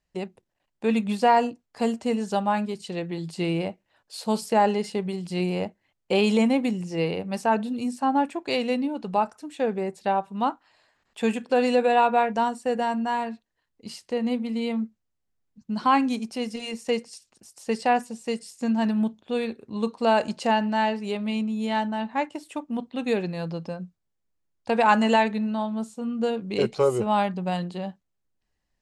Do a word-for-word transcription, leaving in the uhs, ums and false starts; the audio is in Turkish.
Gidip böyle güzel, kaliteli zaman geçirebileceği, sosyalleşebileceği, eğlenebileceği. Mesela dün insanlar çok eğleniyordu. Baktım şöyle bir etrafıma. Çocuklarıyla beraber dans edenler, işte ne bileyim hangi içeceği seç, seçerse seçsin hani mutlulukla içenler, yemeğini yiyenler, herkes çok mutlu görünüyordu dün. Tabii Anneler Günü'nün olmasının da bir E etkisi tabii. vardı bence.